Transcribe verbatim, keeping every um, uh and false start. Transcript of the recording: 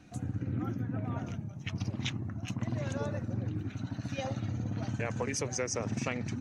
Yeah, police officers are trying to